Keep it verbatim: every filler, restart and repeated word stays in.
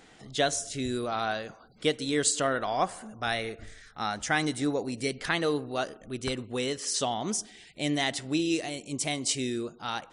just to uh, get the year started off by uh, trying to do what we did, kind of what we did with Psalms, in that we intend to uh,